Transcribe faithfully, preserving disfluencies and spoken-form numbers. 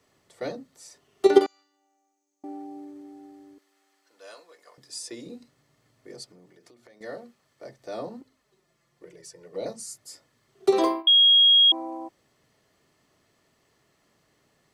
frets. And then we're going to C. We just move little finger back down, releasing the rest.